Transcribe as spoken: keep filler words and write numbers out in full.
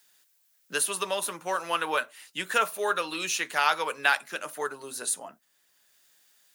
This was the most important one to win. You could afford to lose Chicago, but not you couldn't afford to lose this one.